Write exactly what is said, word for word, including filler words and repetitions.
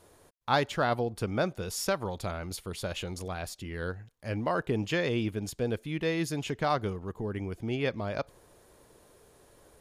I traveled to Memphis several times for sessions last year, and Mark and Jay even spent a few days in Chicago recording with me at my up